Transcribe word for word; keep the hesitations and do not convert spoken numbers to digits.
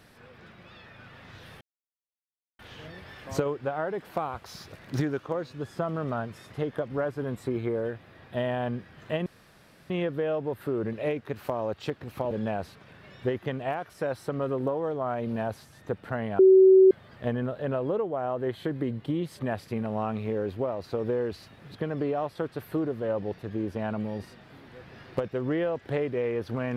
So the Arctic fox, through the course of the summer months, take up residency here, and any available food, an egg could fall, a chicken could fall, a nest. They can access some of the lower lying nests to prey on. And in, in a little while, there should be geese nesting along here as well. So there's, there's going to be all sorts of food available to these animals. But the real payday is when